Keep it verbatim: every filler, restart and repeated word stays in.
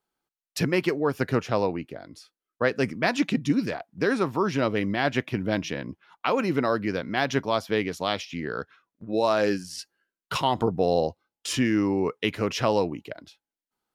to make it worth the Coachella weekend, right? Like Magic could do that. There's a version of a Magic convention. I would even argue that Magic Las Vegas last year was comparable to a Coachella weekend.